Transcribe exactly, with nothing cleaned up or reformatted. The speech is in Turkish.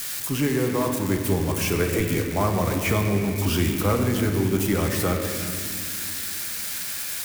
Kuzeyler daha kuvvetli olmak üzere Ege, Marmara, İç Anadolu'nun kuzeyi, Karadeniz ve doğudaki yağışlar